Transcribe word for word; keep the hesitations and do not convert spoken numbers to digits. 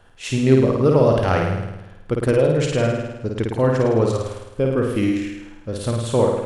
She knew but little Italian, but could understand that the cordial was a febrifuge of some sort,